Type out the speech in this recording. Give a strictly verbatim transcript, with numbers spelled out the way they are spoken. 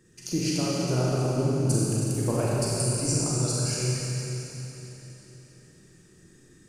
Die Staaten miteinander verbunden sind, überreichen sich in diesem Anlass Geschenke.